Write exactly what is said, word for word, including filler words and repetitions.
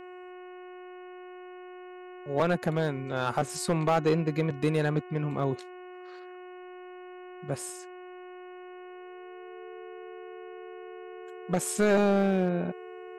وانا كمان آه، حاسسهم بعد اند جيم الدنيا نامت منهم قوي. بس بس آه،